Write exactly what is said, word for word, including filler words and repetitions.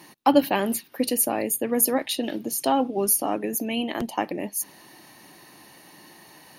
Other fans have criticized the resurrection of the "Star Wars" saga's main antagonist.